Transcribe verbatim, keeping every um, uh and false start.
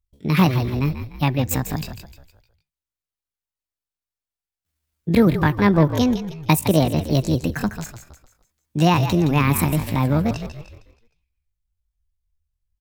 Nej vännerna, jag blev utsatt för. Brorparten av boken er skrevet i et lite kott. Det er ikke noe jeg er særlig flau over.